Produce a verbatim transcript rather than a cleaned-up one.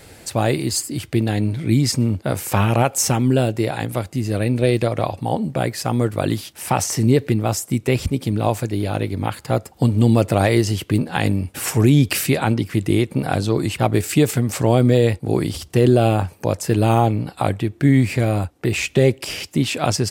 Zwei ist, ich bin ein riesen äh, Fahrradsammler, der einfach diese Rennräder oder auch Mountainbikes sammelt, weil ich fasziniert bin, was die Technik im Laufe der Jahre gemacht hat. Und Nummer drei ist, ich bin ein Freak für Antiquitäten. Also ich habe vier, fünf Räume, wo ich Teller, Porzellan, alte Bücher, Besteck, Tischaccessoires